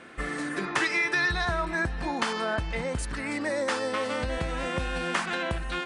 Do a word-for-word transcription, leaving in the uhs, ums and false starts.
Une pluie de larmes ne pourra exprimer